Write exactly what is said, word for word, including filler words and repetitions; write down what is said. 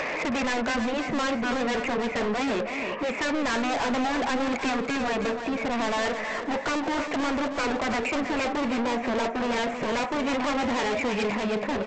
दिनांक वीस मार्च दोन हजार चोवीस अन्वये इसम नामे अनमोल अनिल केवटे वय बत्तीस राहणार मुक्काम पोस्ट मंद्रुप तालुका दक्षिण सोलापूर जिल्हा सोलापूर या सोलापूर जिल्हा व धाराशिव जिल्हा येथून